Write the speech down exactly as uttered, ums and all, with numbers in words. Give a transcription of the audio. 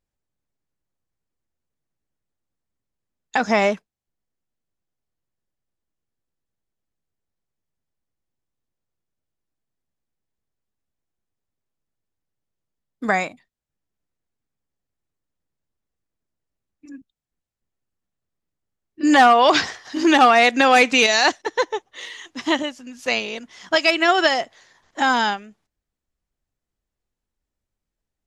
Okay. Right. No, no, I had no idea. That is insane. Like I know that um